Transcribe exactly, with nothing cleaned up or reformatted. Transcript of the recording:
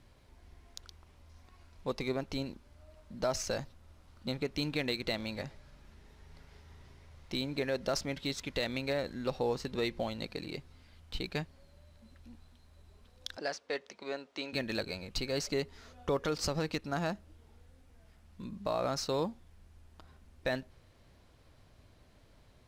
वो तकरीबन तीन दस है, यानी कि तीन घंटे की टाइमिंग है। तीन घंटे और दस मिनट की इसकी टाइमिंग है लाहौर से दुबई पहुंचने के लिए, ठीक है। लेट्स पे तकरीबन तीन घंटे लगेंगे, ठीक है। इसके टोटल सफ़र कितना है, बारह सौ पैं